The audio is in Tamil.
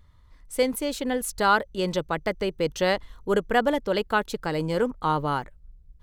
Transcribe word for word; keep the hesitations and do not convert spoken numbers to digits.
சென்சேஷனல் ஸ்டார் என்ற பட்டத்தைப் பெற்ற ஒரு பிரபல தொலைக்காட்சிக் கலைஞரும் ஆவார்.